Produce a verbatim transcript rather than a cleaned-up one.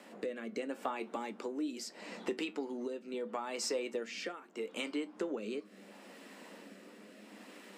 been identified by police. The people who live nearby say they're shocked it ended the way it